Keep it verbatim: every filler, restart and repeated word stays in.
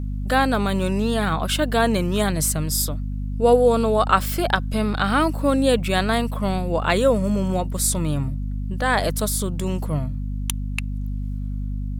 Ghana Manyoni a ɔhwɛ Ghana nnuanesɛm so. Wɔwo no wɔ afe apem ahankron ne aduanan nkron wɔ Ayehomumu bosome mu. Da a ɛtɔ so dunkron.